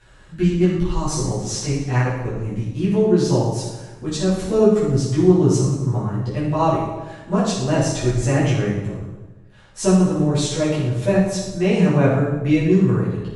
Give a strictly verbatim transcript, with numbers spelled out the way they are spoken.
be impossible to state adequately the evil results which have flowed from this dualism of mind and body, much less to exaggerate them. Some of the more striking effects may, however, be enumerated.